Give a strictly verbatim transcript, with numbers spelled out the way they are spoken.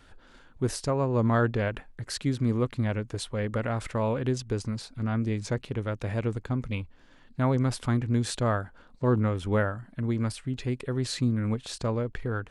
With Stella Lamar dead, excuse me looking at it this way, but after all, it is business, and I'm the executive at the head of the company. Now we must find a new star, Lord knows where, and we must retake every scene in which Stella appeared.